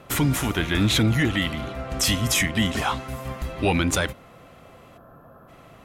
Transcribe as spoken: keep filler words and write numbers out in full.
丰富的人生阅历里汲取力量，我们在